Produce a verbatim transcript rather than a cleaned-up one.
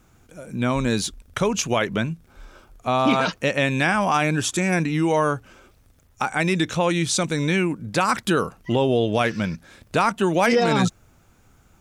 known as Coach Whiteman. Uh, yeah. And now I understand you are, I need to call you something new, Doctor Lowell Whiteman. Doctor Whiteman yeah. is